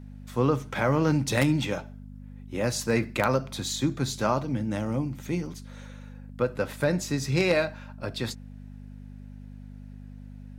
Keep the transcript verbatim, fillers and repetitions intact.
full of peril and danger. Yes, they've galloped to superstardom in their own fields, but the fences here are just